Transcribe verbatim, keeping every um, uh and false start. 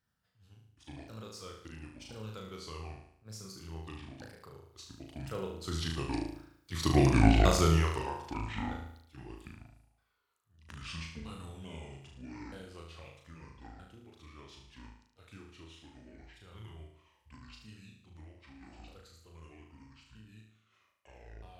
v tom roce, který neposunuli, tak kde se jenom, myslím si, že otevřu tak jako hezky pod kontrolou, což dřív nebylo. Dřív to bylo hodně rozmazený a tak, takže tímhletím. Když si vzpomenu na tvoje začátky internetu, protože já jsem tě taky občas sledoval ještě ano, Denis té vé, to bylo, čo jo, tak se tam jmenovali jako Denis té vé a